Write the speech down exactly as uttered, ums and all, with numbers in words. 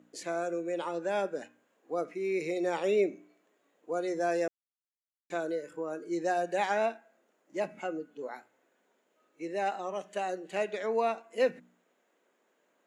الإنسان من عذابه وفيه نعيم. ولذا كان يا إخوان إذا دعا يفهم الدعاء. إذا أردت أن تدعو افهم